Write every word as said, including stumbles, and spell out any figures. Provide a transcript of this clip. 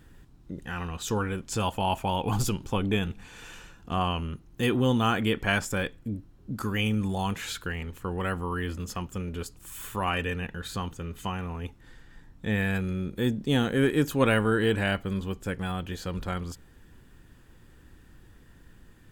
I don't know, sorted itself off while it wasn't plugged in. Um, it will not get past that green launch screen for whatever reason. Something just fried in it or something finally. And, it, you know, it, it's whatever. It happens with technology sometimes.